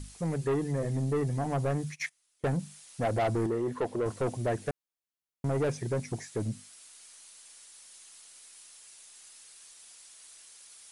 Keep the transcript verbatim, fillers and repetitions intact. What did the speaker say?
mı değil mi emin değilim ama ben küçükken ya daha böyle ilkokul, ortaokuldayken gerçekten çok istedim.